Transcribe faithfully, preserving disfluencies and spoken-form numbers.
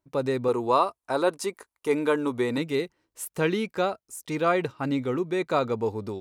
ಪದೇ ಬರುವ allergic ಕೆಂಗಣ್ಣು ಬೇನೆಗೆ ಸ್ಥಳೀಕ steroid ಹನಿಗಳು ಬೇಕಾಗಬಹುದು.